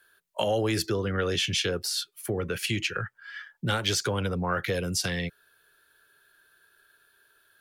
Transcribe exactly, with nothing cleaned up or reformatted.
always building relationships for the future, not just going to the market and saying,